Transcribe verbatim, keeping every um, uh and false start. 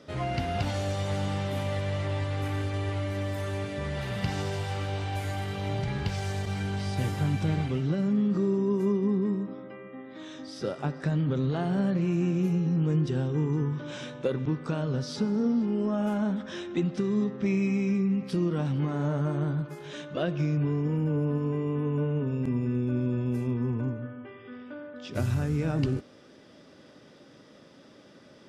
Setan terbelenggu, seakan berlari menjauh. Terbukalah semua pintu-pintu rahmat bagimu. Cahaya men